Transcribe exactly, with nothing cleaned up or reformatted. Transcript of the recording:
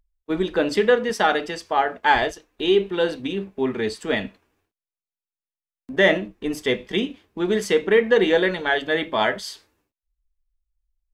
we will consider this R H S part as a plus b whole raised to n. Then in step three, we will separate the real and imaginary parts